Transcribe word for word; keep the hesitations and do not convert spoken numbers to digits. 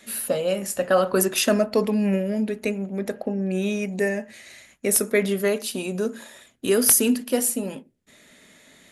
Festa, aquela coisa que chama todo mundo e tem muita comida e é super divertido. E eu sinto que, assim,